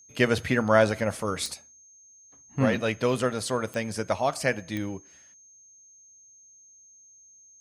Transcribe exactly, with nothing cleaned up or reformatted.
give us Peter Mrazek in a first. Hmm. Right? Like those are the sort of things that the Hawks had to do